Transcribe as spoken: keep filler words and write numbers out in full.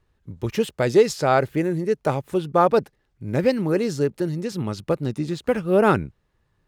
بہٕ چھس پزی صارفینن ہنٛد تحفظ باپت نوین مٲلی ضٲبطن ہنٛدس مثبت نتیجس پیٹھ حیران۔